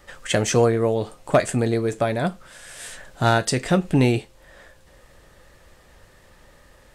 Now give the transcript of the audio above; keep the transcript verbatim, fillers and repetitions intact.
which I'm sure you're all quite familiar with by now, uh, to accompany